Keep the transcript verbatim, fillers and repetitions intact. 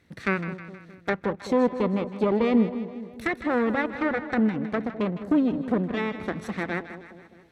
ค่ะปรากฏชื่อเจเน็ตเยเลนถ้าเธอได้เข้ารับตำแหน่งก็จะเป็นผู้หญิงคนแรกของสหรัฐ